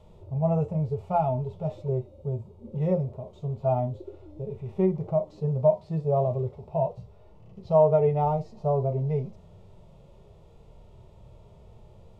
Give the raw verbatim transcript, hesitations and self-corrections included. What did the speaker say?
And one of the things I've found, especially with yearling cocks sometimes, that if you feed the cocks in the boxes, they all have a little pot. It's all very nice, it's all very neat.